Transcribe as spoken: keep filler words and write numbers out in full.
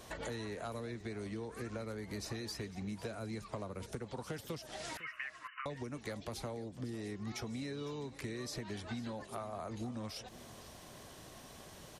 eh, árabe, pero yo el árabe que sé se limita a diez palabras. Pero por gestos... Bueno, que han pasado eh, mucho miedo, que se les vino a algunos